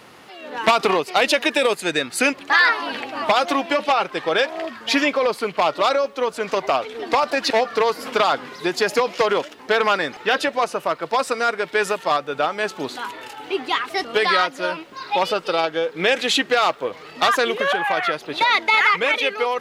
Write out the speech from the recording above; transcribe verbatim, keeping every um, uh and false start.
Patru roți. Aici câte roți vedem? Sunt? Patru. Patru pe o parte, corect? Și dincolo sunt patru. Are opt roți în total. Toate opt roți trag. Deci este opt ori opt. Permanent. Ea ce poate să facă? Poate să meargă pe zăpadă, da? Mi-ai spus. Da. Pe gheață. Pe gheață. Poate să tragă. Merge și pe apă. Asta e lucrul ce îl face ea special. Da, da, da, merge pe